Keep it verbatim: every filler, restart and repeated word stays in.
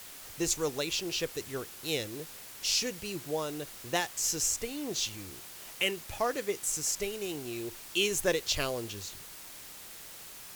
this relationship that you're in should be one that sustains you. And part of it sustaining you is that it challenges you.